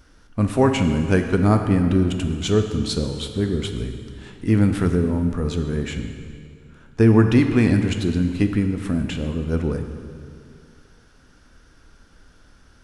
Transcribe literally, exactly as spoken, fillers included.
Unfortunately, they could not be induced to exert themselves vigorously, even for their own preservation. They were deeply interested in keeping the French out of Italy.